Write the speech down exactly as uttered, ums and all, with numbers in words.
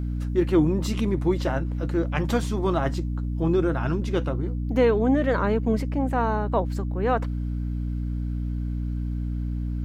이렇게 움직임이 보이지 않, 그 안철수 후보는 아직 오늘은 안 움직였다고요? 네, 오늘은 아예 공식 행사가 없었고요.